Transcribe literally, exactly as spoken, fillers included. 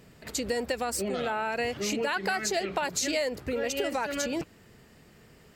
accidente vasculare și dacă acel pacient primește un vaccin,